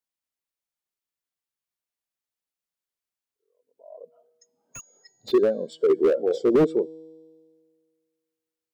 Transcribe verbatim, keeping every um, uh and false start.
On the bottom. See, that one stayed wet. So this one.